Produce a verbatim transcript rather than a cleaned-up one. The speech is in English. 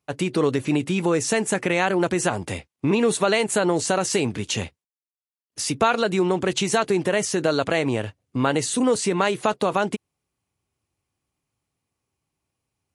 a titolo definitivo e senza creare una pesante minusvalenza non sarà semplice. Si parla di un non precisato interesse dalla Premier, ma nessuno si è mai fatto avanti